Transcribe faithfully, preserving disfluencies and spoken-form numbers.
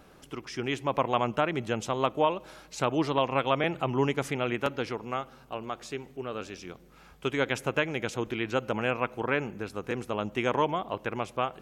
Obstruccionisme parlamentari mitjançant la qual s'abusa del reglament amb l'única finalitat d'ajornar al màxim una decisió. Tot i que aquesta tècnica s'ha utilitzat de manera recurrent des de temps de l'antiga Roma, el terme es va